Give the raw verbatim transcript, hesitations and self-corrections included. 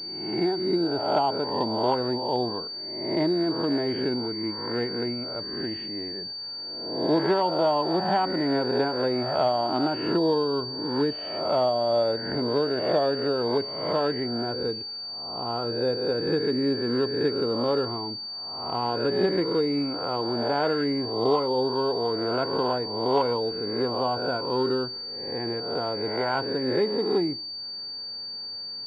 and stop it from boiling over. Any information would be greatly appreciated. Well, Gerald, uh, what's happening evidently, uh, I'm not sure which uh, converter charger or which charging method uh, that uh, Tiffin used in your particular motorhome. Uh, but typically, uh, when batteries boil over or the electrolyte boils, it gives off that odor and it, uh, the gassing. Basically,